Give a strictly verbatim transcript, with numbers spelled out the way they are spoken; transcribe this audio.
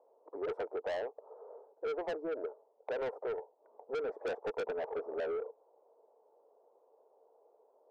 πηγαίνεις αρκετά, ε, δεν βαριέμαι. Κάνω αυτό. Δεν έχεις πιάσει ποτέ να βρεις δηλαδή.